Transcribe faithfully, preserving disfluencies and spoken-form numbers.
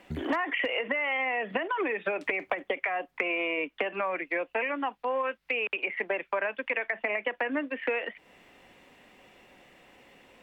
Εντάξει, δεν δε νομίζω ότι είπα και κάτι καινούριο. Θέλω να πω ότι η συμπεριφορά του κ. Κασελάκη απέναντι